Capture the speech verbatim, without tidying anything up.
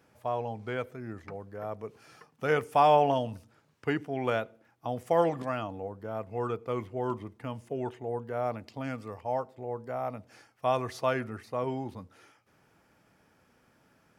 fall on deaf ears, Lord God, but they'd fall on people that on fertile ground, Lord God, where that those words would come forth, Lord God, and cleanse their hearts, Lord God, and Father, save their souls. And